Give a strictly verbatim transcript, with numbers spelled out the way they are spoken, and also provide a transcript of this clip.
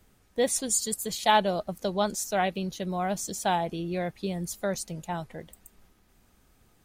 This was just a shadow of the once-thriving Chamorro society Europeans first encountered.